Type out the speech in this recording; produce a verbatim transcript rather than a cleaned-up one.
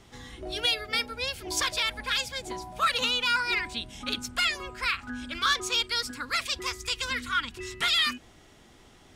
You may remember me from such advertisements as forty-eight hour Energy. It's better than crap. And Monsanto's terrific testicular tonic. Big enough